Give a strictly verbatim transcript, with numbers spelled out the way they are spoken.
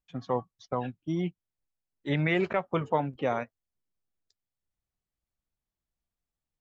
सौ पूछता हूँ कि ईमेल का फुल फॉर्म क्या है?